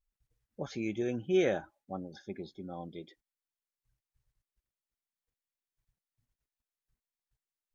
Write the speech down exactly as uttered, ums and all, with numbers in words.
"What are you doing here?" one of the figures demanded.